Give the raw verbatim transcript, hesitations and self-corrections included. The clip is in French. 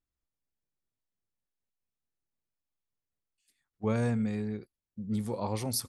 Ouais, mais niveau argent, ça